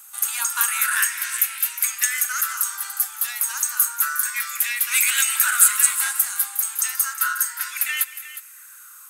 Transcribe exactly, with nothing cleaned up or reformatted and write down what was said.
Iya pareran. Budaya tata, budaya tata, sebagai budaya tata. Ini gelem karo sejen. Budaya tata, budaya